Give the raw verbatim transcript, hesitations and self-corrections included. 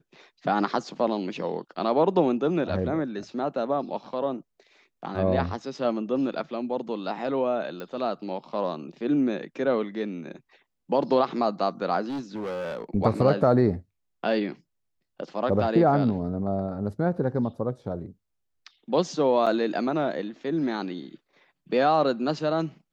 فانا حاسه فعلا مشوق. انا برضه من ضمن الافلام حلو. اللي سمعتها بقى مؤخرا، يعني اللي هي اه. حاسسها من ضمن الافلام برضه اللي حلوه اللي طلعت مؤخرا، فيلم كيرة والجن، برضه لاحمد عبد العزيز و... انت واحمد اتفرجت عز. عليه؟ ايوه، طب اتفرجت احكي عليه لي فعلا. عنه، انا ما انا سمعت لكن ما اتفرجتش عليه. بص، هو للامانه الفيلم يعني بيعرض مثلا